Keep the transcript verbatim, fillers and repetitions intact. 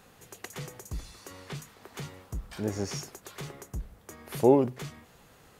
This is food.